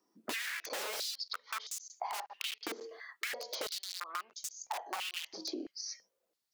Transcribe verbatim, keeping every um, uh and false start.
Glaciers to have retreated to low ridges at low altitudes.